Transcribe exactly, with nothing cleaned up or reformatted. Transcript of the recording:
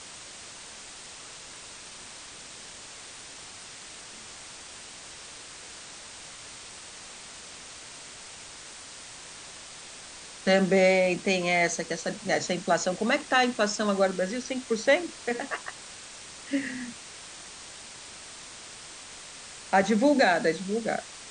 Também tem essa, que essa, essa inflação. Como é que está a inflação agora no Brasil? Cinco por cento. A divulgada, a divulgada.